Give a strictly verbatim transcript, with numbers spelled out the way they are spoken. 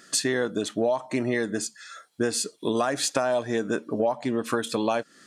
here, this walking here, this this lifestyle here, that walking refers to life.